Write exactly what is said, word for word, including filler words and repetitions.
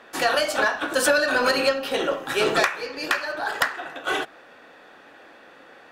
कर रहे थे ना तो से बोले मेमोरी गेम खेल लो, गेम का गेम भी हो जाता।